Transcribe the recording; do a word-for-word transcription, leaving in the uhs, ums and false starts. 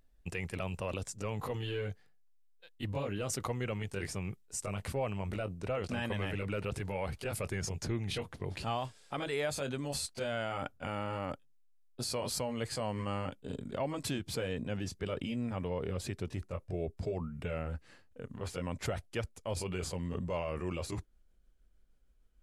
till antalet. De kommer ju i början så kommer ju de inte liksom stanna kvar när man bläddrar, utan nej, de kommer nej, nej. vilja bläddra tillbaka för att det är en sån tung tjock bok. Ja, ja men det är så här, du måste uh, så, som liksom uh, ja men typ säg när vi spelar in här då, jag sitter och tittar på podd uh, vad säger man, tracket, alltså det som bara rullas upp